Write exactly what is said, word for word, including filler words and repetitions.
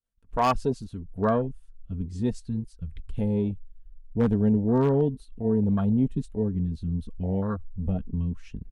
The processes of growth, of existence, of decay, whether in worlds or in the minutest organisms, are but motion.